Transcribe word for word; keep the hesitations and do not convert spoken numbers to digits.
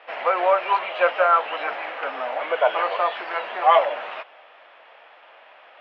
भाई और जो भी चर्चा है आपको जल्दी करना हो, साफ सुथरा